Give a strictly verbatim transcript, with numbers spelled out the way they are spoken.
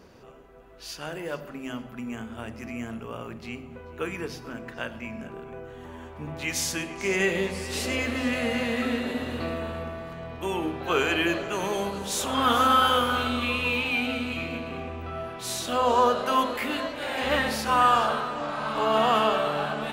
सारे अपनियां अपनियां हाजरियां लवाओ जी, कोई रस्ता खाली न रहे। जिसके सिर ऊपर दो स्वामी, सौ दुख ऐसा